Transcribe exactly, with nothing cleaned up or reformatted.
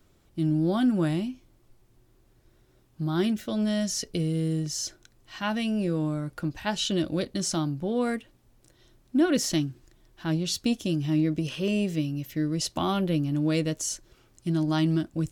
In one way, mindfulness is having your compassionate witness on board, noticing how you're speaking, how you're behaving, if you're responding in a way that's in alignment with